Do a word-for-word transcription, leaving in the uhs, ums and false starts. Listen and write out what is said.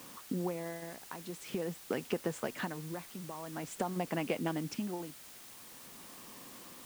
where I just hear this, like, get this, like, kind of wrecking ball in my stomach, and I get numb and tingly